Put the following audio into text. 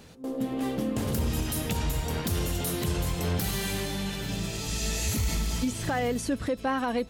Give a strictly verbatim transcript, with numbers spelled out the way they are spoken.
Israël se prépare à répondre